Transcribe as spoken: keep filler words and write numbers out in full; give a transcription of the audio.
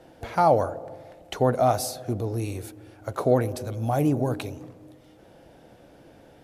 power toward us who believe, according to the mighty working